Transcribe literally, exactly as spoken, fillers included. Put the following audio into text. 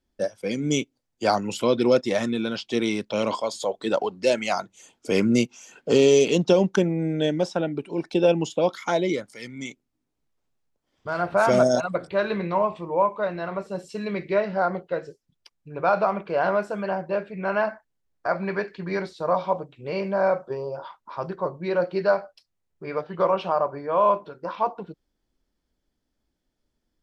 فاهمني؟ يعني مستوى دلوقتي يعني اللي انا اشتري طياره خاصه وكده قدام يعني. فاهمني؟ إيه انت يمكن مثلا بتقول كده لمستواك حاليا. فاهمني؟ ما انا ف فاهمك، انا بتكلم ان هو في الواقع ان انا مثلا السلم الجاي هعمل كذا، اللي بعده اعمل كذا. يعني مثلا من اهدافي ان انا ابني بيت كبير الصراحه، بجنينه، بحديقه كبيره كده، ويبقى في جراج عربيات، دي حط في